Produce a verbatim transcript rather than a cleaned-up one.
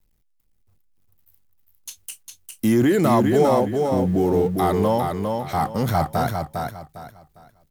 iri na abụọ ugboro anọ ha nhata